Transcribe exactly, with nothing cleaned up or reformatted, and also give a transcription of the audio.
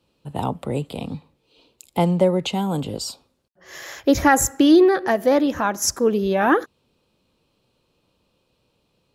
without breaking. And there were challenges. It has been a very hard school year.